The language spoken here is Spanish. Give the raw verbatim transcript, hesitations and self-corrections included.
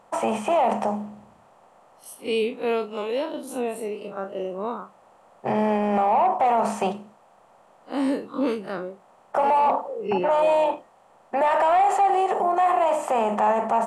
Sí, cierto. Sí, pero no me digas que tú sabías hacer que parte de moda. Mm, no, pero sí. Cuéntame. Como me, me acaba de salir una receta de pastel